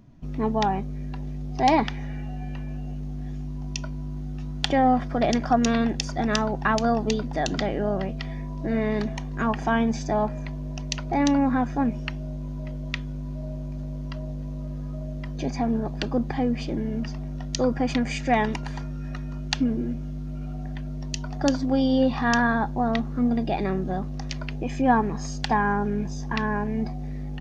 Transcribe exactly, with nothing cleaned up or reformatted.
my boy. So yeah, just put it in the comments and I'll I will read them, don't you worry. And I'll find stuff, then we'll have fun. Just having a look for good potions. Good potion of strength. Hmm. Because we have, well, I'm gonna get an anvil. A few armor stands and